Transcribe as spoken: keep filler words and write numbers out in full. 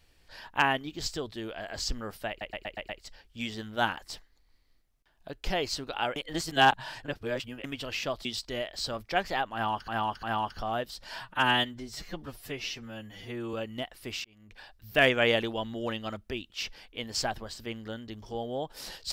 And you can still do a, a similar effect using that. Okay, so we've got our this in that new image I shot used it, so I've dragged it out my arch my arch my archives, and it's a couple of fishermen who are net fishing very very early one morning on a beach in the southwest of England in Cornwall. So